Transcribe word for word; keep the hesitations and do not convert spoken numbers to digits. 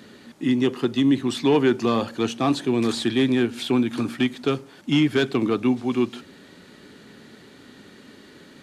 и необходимых условий для гражданского населения в зоне конфликта и в этом году будут